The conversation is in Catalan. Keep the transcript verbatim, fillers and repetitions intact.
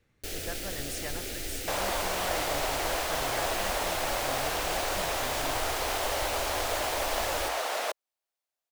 La Comunitat Valenciana flexible té una identitat variable i peculiarment inclusiva.